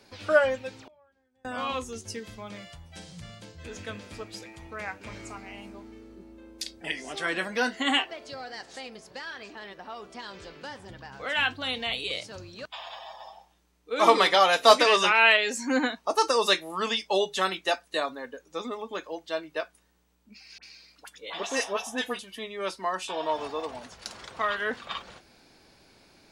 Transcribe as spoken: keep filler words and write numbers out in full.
Right in the corner now. Oh, this is too funny. This gun flips the crap when it's on an angle. Hey, you want to try a different gun? I bet you're that famous bounty hunter the whole town's a buzzing about. We're not playing that yet. So you. Oh my god! I thought that was like. Eyes. I thought that was like really old Johnny Depp down there. Doesn't it look like old Johnny Depp? Yes. What's the, what's the difference between U S Marshal and all those other ones? Harder.